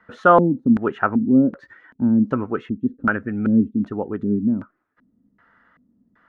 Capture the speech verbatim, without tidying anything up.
sold, some of which haven't worked, and some of which have just kind of been merged into what we're doing now.